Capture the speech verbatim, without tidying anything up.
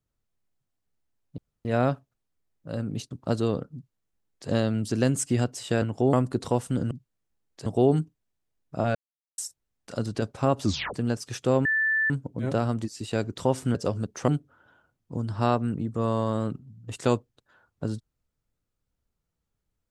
Ja, ähm, ich, also ähm, Zelensky hat sich ja in Rom getroffen, in, in Rom, als, also der Papst ist demnächst gestorben und Ja. da haben die sich ja getroffen, jetzt auch mit Trump und haben über, ich glaube, also